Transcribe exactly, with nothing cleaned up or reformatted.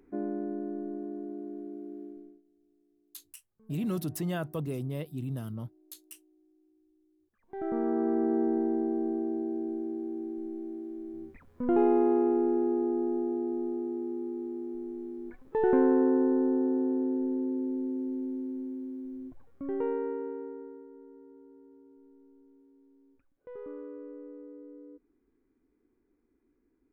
iri na otu tinye atọ ga-enye iri na anọ.